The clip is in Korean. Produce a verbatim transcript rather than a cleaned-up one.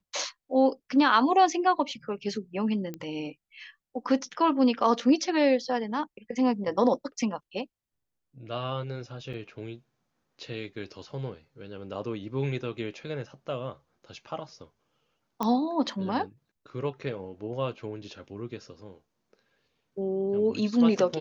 어, 그냥 아무런 생각 없이 그걸 계속 이용했는데, 어, 그걸 보니까, 어, 종이책을 써야 되나? 이렇게 생각했는데, 넌 어떻게 생각해? 나는 사실 종이책을 더 선호해. 왜냐면 나도 이북 리더기를 최근에 샀다가 다시 팔았어. 어, 정말? 왜냐면 그렇게 어, 뭐가 좋은지 잘 모르겠어서 그냥 오, 뭐 이북 스마트폰